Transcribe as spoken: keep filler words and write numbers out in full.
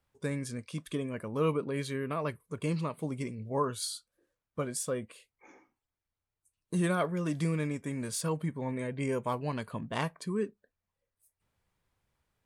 things, and it keeps getting like a little bit lazier. Not like the game's not fully getting worse, but it's like you're not really doing anything to sell people on the idea of I want to come back to it.